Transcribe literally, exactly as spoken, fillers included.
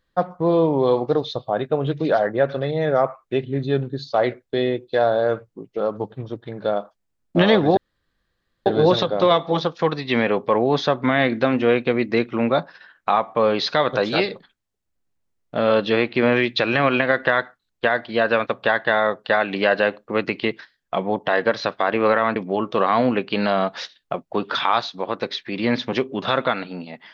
आप अ, अगर उस सफारी का मुझे कोई आइडिया तो नहीं है, आप देख लीजिए उनकी साइट पे क्या है बुकिंग बुकिंग का, नहीं नहीं, वो वो रिजर्वेशन सब का। तो आप वो सब छोड़ दीजिए मेरे ऊपर, वो सब मैं एकदम जो है कि अभी देख लूंगा। आप इसका अच्छा बताइए, अच्छा। अ, जो है कि मैं भी चलने वलने का क्या क्या किया जाए, मतलब क्या क्या क्या लिया जाए, क्योंकि भाई देखिए अब वो टाइगर सफारी वगैरह मैं बोल तो रहा हूँ, लेकिन अ, अब कोई खास बहुत एक्सपीरियंस मुझे उधर का नहीं है।